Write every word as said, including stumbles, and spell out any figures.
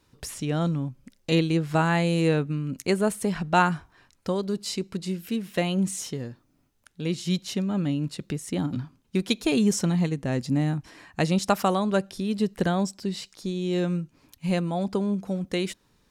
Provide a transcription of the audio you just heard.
pisciano, ele vai um, exacerbar todo tipo de vivência legitimamente pisciana. E o que, que é isso na realidade, né? A gente está falando aqui de trânsitos que um, remontam um contexto